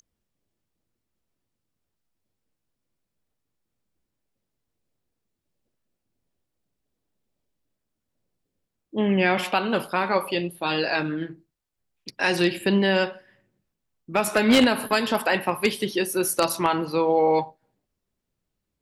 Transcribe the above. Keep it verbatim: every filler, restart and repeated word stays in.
Mm, Ja, spannende Frage auf jeden Fall. Ähm, also ich finde, was bei mir in der Freundschaft einfach wichtig ist, ist, dass man so